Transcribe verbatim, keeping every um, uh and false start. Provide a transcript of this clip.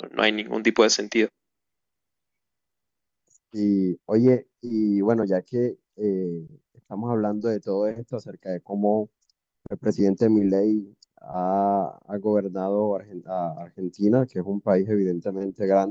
no hay ningún tipo de sentido. Y oye, y bueno, ya que eh, estamos hablando de todo esto acerca de cómo el presidente Milei ha, ha gobernado Argen- a Argentina, que es un país evidentemente grande,